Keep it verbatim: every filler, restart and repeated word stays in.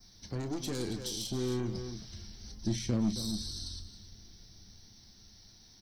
Panie wójcie, czy tysiąc